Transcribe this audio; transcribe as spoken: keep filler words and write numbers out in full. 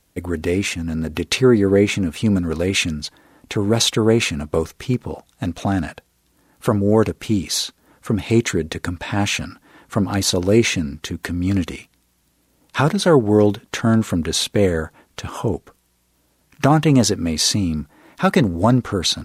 degradation and the deterioration of human relations to restoration of both people and planet, from war to peace, from hatred to compassion, from isolation to community. How does our world turn from despair to hope? Daunting as it may seem, how can one person,